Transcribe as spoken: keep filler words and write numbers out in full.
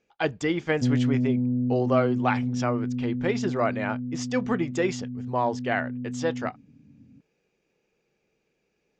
A defense which we think, although lacking some of its key pieces right now, is still pretty decent with Myles Garrett, et cetera.